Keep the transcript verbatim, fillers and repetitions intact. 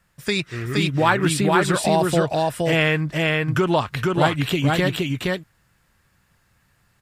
The, mm-hmm. the wide receivers, wide receivers are, awful, are awful, and and good luck. Good luck. Right? You can't. You right? can't. You can't. You can't